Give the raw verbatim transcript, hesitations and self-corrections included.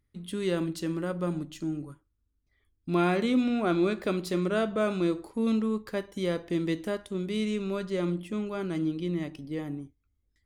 juu ya mchemraba mchungwa. Mwalimu ameweka mchemraba mwekundu kati ya pembe tatu mbili, moja ya mchungwa na nyingine ya kijani.